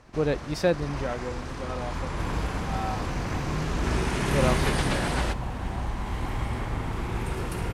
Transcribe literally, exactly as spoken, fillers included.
What it, you said Ninjago when you got off of. Uh, what else is there?